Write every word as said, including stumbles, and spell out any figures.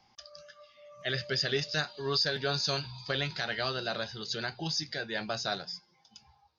El especialista Russell Johnson fue el encargado de la resolución acústica de ambas salas.